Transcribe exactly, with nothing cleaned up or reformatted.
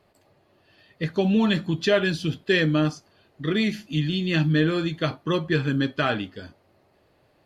Es común escuchar en sus temas riffs y líneas melódicas propias de Metallica.